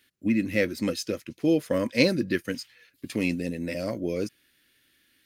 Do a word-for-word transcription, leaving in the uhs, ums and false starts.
we didn't have as much stuff to pull from. And the difference between then and now was